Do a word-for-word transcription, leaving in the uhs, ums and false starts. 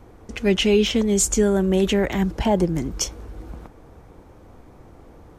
Radiation is still a major impediment.